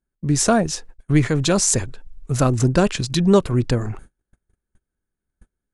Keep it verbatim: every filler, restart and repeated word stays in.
Besides, we have just said that the Duchess did not return.